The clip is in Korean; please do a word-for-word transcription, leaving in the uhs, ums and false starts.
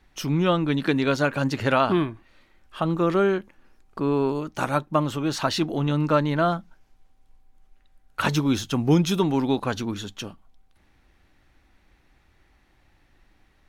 중요한 거니까 네가 잘 간직해라 음. 한 거를 그 다락방 속에 사십오 년간이나 가지고 있었죠. 뭔지도 모르고 가지고 있었죠.